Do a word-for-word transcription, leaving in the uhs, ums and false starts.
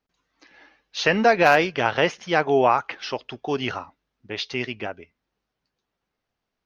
Sendagai garestiagoak sortuko dira, besterik gabe.